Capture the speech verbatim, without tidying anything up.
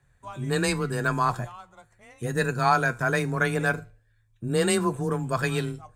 நினைவு தினமாக எதிர்கால தலைமுறையினர் நினைவு கூறும் வகையில்